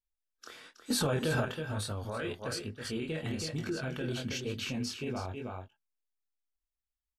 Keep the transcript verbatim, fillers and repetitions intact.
Bis heute hat Nozeroy das Gepräge eines mittelalterlichen Städtchens bewahrt.